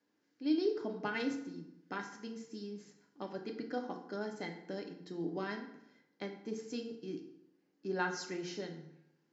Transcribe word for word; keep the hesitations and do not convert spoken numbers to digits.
Lily combines the bustling scenes of a typical hawker centre into one enticing illustration